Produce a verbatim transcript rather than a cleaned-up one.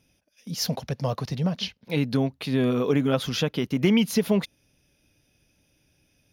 ils sont complètement à côté du match. Et donc, euh, Ole Gunnar Solskjær qui a été démis de ses fonctions